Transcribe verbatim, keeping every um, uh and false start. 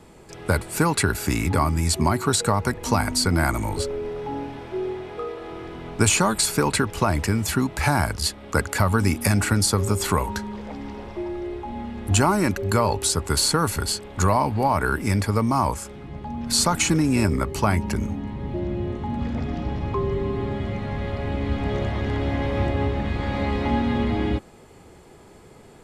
that filter feed on these microscopic plants and animals. The sharks filter plankton through pads that cover the entrance of the throat. Giant gulps at the surface draw water into the mouth, suctioning in the plankton.